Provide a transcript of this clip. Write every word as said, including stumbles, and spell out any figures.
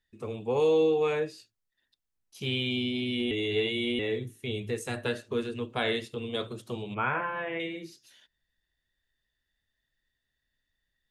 tão boas, que, enfim, tem certas coisas no país que eu não me acostumo mais.